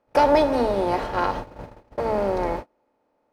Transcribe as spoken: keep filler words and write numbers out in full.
ก็ไม่มีค่ะอืม